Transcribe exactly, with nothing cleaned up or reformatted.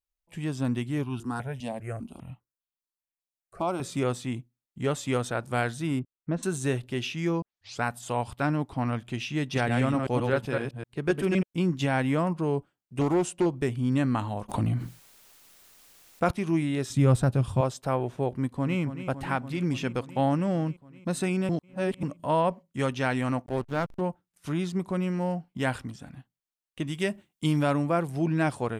توی زندگی روزمره جریان داره. کار سیاسی یا سیاست ورزی مثل زهکشی و سد ساختن و کانال کشی جریان و قدرته که بتونیم این جریان رو درست و بهینه مهار کنیم. وقتی روی یه سیاست خاص توافق میکنیم و تبدیل میشه به قانون، مثل اینه این آب یا جریان و قدرت رو فریز میکنیم و یخ میزنه که دیگه این ور اون ور وول نخوره